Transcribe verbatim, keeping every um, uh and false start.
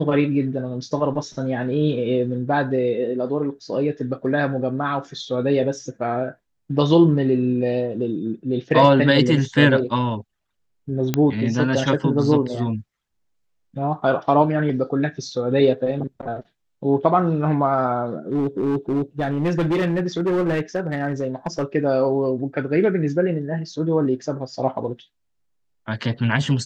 غريب جدا. انا مستغرب اصلا يعني ايه من بعد الادوار الاقصائيه تبقى كلها مجمعه وفي السعوديه بس. فده ظلم لل... لل... للفرق اه التانيه بقية اللي مش الفرق، السعوديه. اه مظبوط يعني ده انا بالظبط، انا شايف شايفه ان ده بالظبط ظلم يعني. ظلم. اه حر- حرام يعني يبقى كلها في السعوديه، فاهم. وطبعا هم يعني نسبه كبيره ان النادي السعودي هو اللي هيكسبها، يعني زي ما حصل كده. و- وكانت غريبه بالنسبه لي ان الاهلي السعودي هو اللي يكسبها الصراحه برضه. كانت من عشر